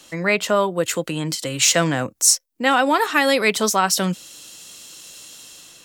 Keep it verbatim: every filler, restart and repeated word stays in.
Rachel, which will be in today's show notes. Now, I want to highlight Rachel's last known